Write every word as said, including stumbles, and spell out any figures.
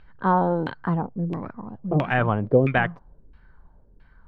Um, I don't remember what it was. Oh, Evelyn, going back